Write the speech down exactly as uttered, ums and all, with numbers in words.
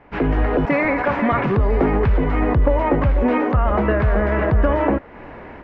Take off my clothes. Oh, bless me, Father. Don't